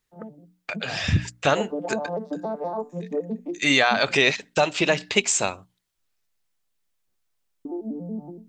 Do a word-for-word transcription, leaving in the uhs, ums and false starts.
Dann, ja, okay, dann vielleicht Pixar.